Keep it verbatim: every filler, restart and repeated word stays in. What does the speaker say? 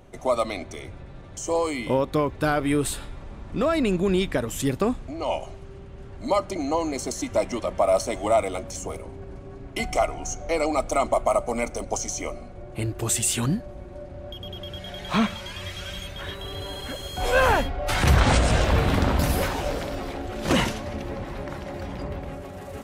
Adecuadamente. Soy... Otto Octavius. No hay ningún Icarus, ¿cierto? No. Martin no necesita ayuda para asegurar el antisuero. Icarus era una trampa para ponerte en posición. ¿En posición? ¡Ah!